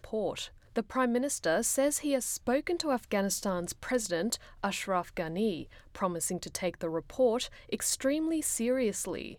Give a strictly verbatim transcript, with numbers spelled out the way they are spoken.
support. The Prime Minister says he has spoken to Afghanistan's President Ashraf Ghani, promising to take the report extremely seriously.